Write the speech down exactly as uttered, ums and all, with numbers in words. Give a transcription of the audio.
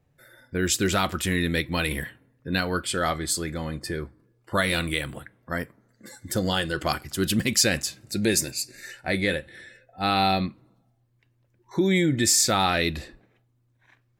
there's there's opportunity to make money here. The networks are obviously going to prey on gambling, right? To line their pockets, which makes sense. It's a business. I get it. Um, who you decide